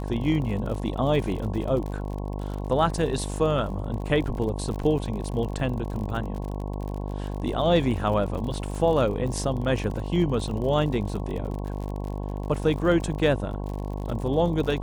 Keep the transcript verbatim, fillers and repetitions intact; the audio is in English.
the union of the ivy and the oak. The latter is firm and capable of supporting its more tender companion. The ivy, however, must follow in some measure the humours and windings of the oak, but they grow together, and the longer they